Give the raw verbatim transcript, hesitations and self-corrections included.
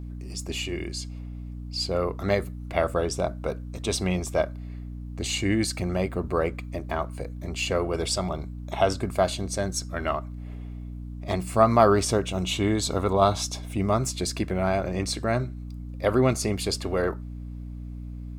is the shoes. So I may have paraphrased that, but it just means that the shoes can make or break an outfit and show whether someone has good fashion sense or not. And from my research on shoes over the last few months, just keeping an eye out on Instagram, everyone seems just to wear